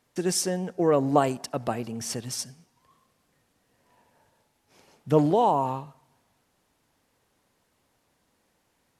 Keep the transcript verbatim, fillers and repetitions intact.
citizen or a light abiding citizen. The law